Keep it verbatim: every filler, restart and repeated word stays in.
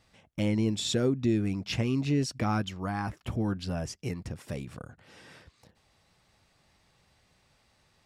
and in so doing changes God's wrath towards us into favor.